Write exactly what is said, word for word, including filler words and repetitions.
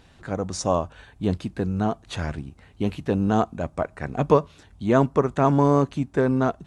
perkara besar yang kita nak cari, yang kita nak dapatkan. Apa? Yang pertama, kita nak